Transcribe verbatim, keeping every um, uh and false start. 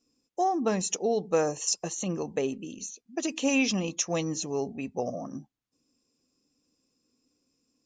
Almost all births are single babies, but occasionally twins will be born.